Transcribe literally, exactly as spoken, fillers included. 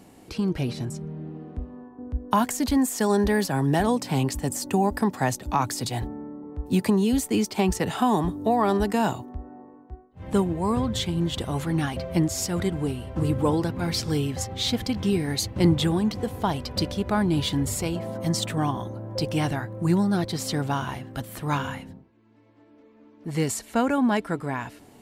teen patients. Oxygen cylinders are metal tanks that store compressed oxygen. You can use these tanks at home or on the go. The world changed overnight, and so did we. We rolled up our sleeves, shifted gears, and joined the fight to keep our nation safe and strong. Together, we will not just survive, but thrive. This photomicrograph